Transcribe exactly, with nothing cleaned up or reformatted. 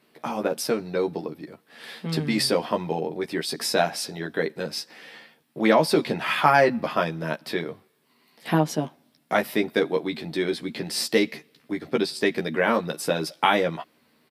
oh, that's so noble of you mm. to be so humble with your success and your greatness. We also can hide behind that too. How so? I think that what we can do is we can stake, we can put a stake in the ground that says, I am